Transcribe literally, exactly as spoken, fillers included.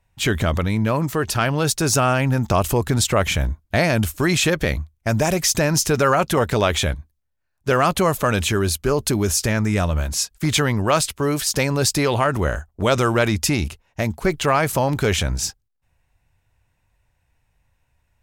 Company, known for timeless design and thoughtful construction, and free shipping, and that extends to their outdoor collection. Their outdoor furniture is built to withstand the elements, featuring rust-proof stainless steel hardware, weather-ready teak, and quick-dry foam cushions.